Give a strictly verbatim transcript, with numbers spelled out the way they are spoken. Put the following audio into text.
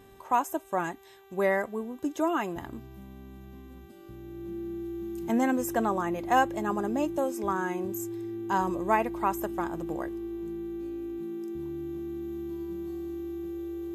across the front where we will be drawing them. And then I'm just going to line it up, and I'm going to make those lines um, right across the front of the board.